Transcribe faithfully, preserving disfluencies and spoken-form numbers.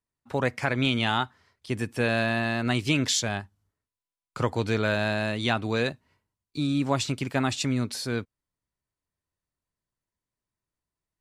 porę karmienia, kiedy te największe krokodyle jadły i właśnie kilkanaście minut